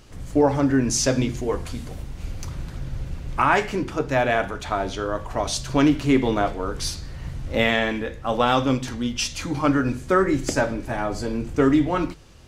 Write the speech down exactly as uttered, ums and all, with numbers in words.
four hundred seventy-four people. I can put that advertiser across twenty cable networks and allow them to reach two hundred thirty-seven thousand thirty-one people.